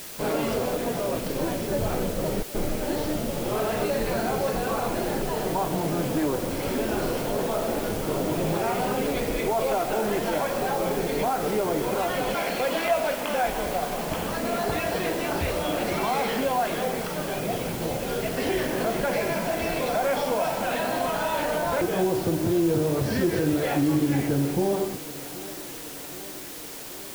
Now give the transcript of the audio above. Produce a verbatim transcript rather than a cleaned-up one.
Можно сделать. Вот так, умница. Мах делай сразу. Поделай кидай туда. Мах делай. Расскажи. Хорошо. Руководством тренера Васильевна Юрия Митенко